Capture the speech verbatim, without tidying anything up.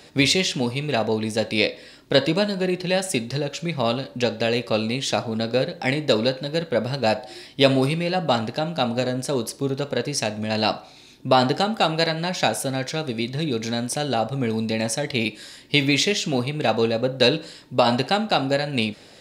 विशेष मोहीम राबवली जाते. प्रतिभानगर इथल्या सिद्धलक्ष्मी हॉल, जगदाळे कॉलनी, शाहूनगर आणि दौलतनगर प्रभागात या मोहिमेला बांधकाम कामगारांचा उत्स्फूर्त प्रतिसाद मिळाला. बांधकाम कामगारांना शासनाच्या विविध योजनांचा लाभ मिळवून देण्यासाठी ही विशेष मोहीम राबवल्याबद्दल बांधकाम कामगारांनी